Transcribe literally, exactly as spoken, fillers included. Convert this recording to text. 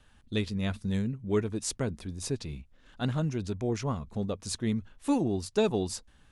Late in the afternoon, word of it spread through the city, and hundreds of bourgeois called up to scream, "Fools! Devils!"